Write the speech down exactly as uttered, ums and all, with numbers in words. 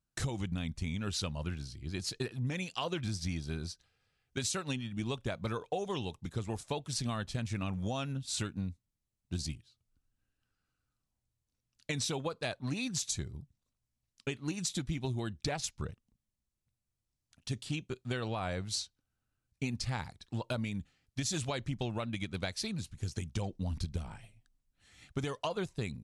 covid nineteen or some other disease. It's many other diseases that certainly need to be looked at, but are overlooked because we're focusing our attention on one certain disease. And so what that leads to, it leads to people who are desperate to keep their lives intact. I mean, this is why people run to get the vaccine, is because they don't want to die. But there are other things